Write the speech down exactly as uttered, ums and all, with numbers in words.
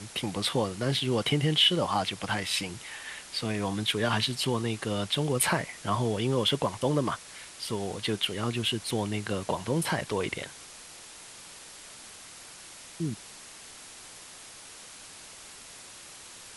挺不错的，但是如果天天吃的话就不太行，所以我们主要还是做那个中国菜。然后我因为我是广东的嘛，所以我就主要就是做那个广东菜多一点。嗯。